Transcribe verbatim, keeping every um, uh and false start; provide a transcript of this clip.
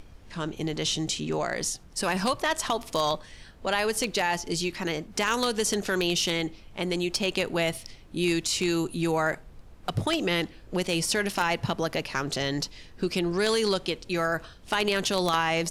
come in addition to yours. So I hope that's helpful. What I would suggest is you kind of download this information and then you take it with you to your appointment with a certified public accountant who can really look at your financial lives